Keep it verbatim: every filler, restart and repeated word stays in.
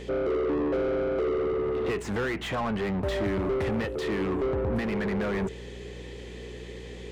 It's very challenging to commit to many, many millions.